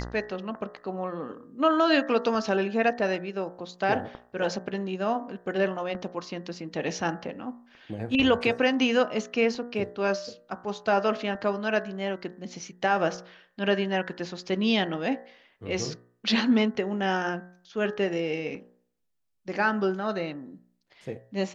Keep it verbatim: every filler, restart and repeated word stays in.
respetos, ¿no? Porque como, no, no digo que lo tomas a la ligera, te ha debido costar, Claro. pero has aprendido, el perder el noventa por ciento es interesante, ¿no? Y lo que he Entonces, aprendido es que eso que sí, tú has apostado, al fin y al cabo, no era dinero que necesitabas, no era dinero que te sostenía, ¿no ve? Es ujú, realmente una suerte de, de gamble, ¿no? De, sí. de